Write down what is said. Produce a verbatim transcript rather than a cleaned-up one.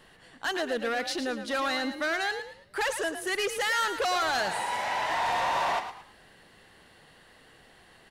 Under the direction of Joanne Fernan, Crescent City Sound Chorus.